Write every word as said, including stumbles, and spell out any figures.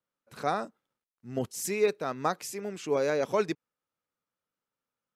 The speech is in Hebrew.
מוציא את המקסימום שהוא היה יכול.